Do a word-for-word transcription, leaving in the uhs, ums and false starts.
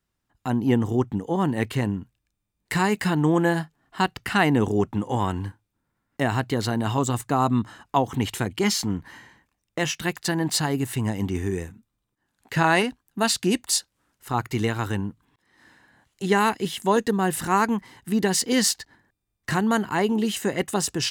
an ihren roten Ohren erkennen. Kai Kanone hat keine roten Ohren. Er hat ja seine Hausaufgaben auch nicht vergessen. Er streckt seinen Zeigefinger in die Höhe. »Kai, was gibt's?« fragt die Lehrerin. »Ja, ich wollte mal fragen, wie das ist. Kann man eigentlich für etwas